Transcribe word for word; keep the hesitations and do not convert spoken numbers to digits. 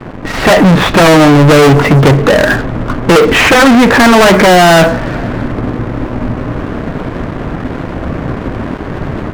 set in stone way to get there. It shows you kind of like a